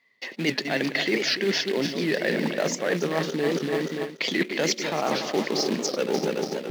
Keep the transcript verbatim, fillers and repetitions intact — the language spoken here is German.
Mit einem Klebestift und je einem Glas Wein bewaffnet, klebt das Paar Fotos ins Album.